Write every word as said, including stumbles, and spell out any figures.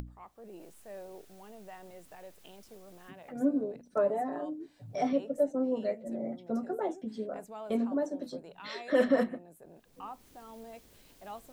properties. So one of them is that it's anti-rheumatic. Uhum. So Fora é a reputação do lugar também, né? Tipo, eu nunca mais pedi lá. Eu nunca mais vou pedir. It also